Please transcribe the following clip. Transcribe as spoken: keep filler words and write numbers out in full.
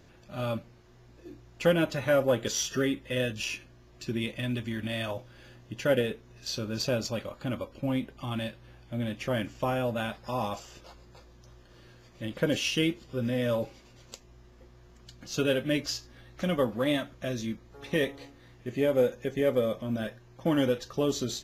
Uh, try not to have like a straight edge to the end of your nail. You try to, so this has like a kind of a point on it. I'm going to try and file that off and kind of shape the nail so that it makes kind of a ramp as you pick. If you have a if you have a on that corner that's closest